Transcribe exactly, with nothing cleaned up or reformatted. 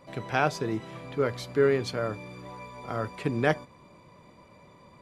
capacity to experience our, our connect